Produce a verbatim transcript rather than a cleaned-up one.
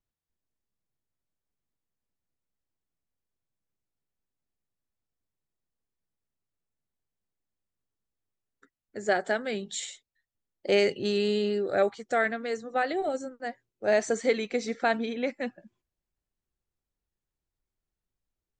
Exatamente. É, e é o que torna mesmo valioso, né? Essas relíquias de família.